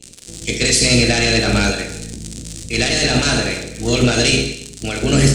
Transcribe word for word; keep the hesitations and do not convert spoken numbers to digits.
que crecen en el área de la madre. El área de la madre, World Madrid, como algunos